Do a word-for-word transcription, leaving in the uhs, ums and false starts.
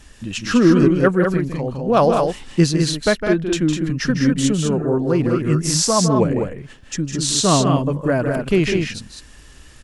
It is true that everything called wealth is expected to contribute sooner or later in some way to the sum of gratifications.